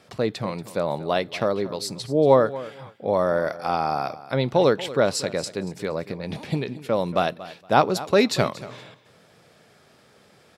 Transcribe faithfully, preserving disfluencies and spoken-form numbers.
Playtone film, like Charlie Wilson's War, or, uh, I mean, Polar Express, I guess, didn't feel like an independent film, but that was Playtone.